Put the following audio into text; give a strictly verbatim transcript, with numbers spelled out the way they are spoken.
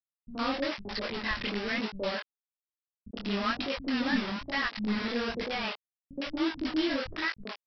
All this is what you have to be ready for. If you want to get some money fast in the middle of the day, this needs to be with practice.